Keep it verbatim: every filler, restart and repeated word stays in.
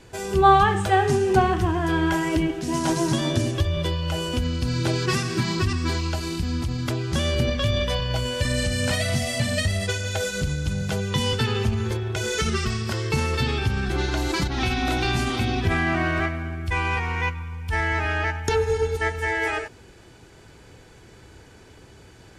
मौसम बहार का,